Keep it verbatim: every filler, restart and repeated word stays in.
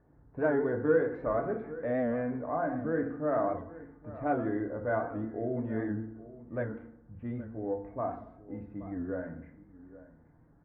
Today we're very excited, and I am very proud to tell you about the all-new Link G four Plus E C U range.